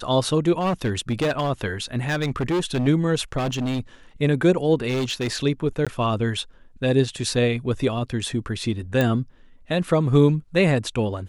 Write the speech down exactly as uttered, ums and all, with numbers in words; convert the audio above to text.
Also do authors beget authors, and having produced a numerous progeny, in a good old age they sleep with their fathers, that is to say, with the authors who preceded them, and from whom they had stolen.